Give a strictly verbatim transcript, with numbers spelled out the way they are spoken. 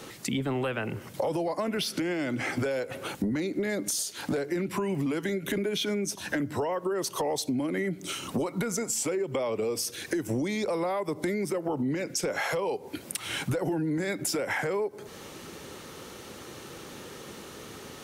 to even live in. Although I understand that maintenance, that improved living conditions and progress cost money, what does it say about us if we allow the things that were meant to help, that were meant to help,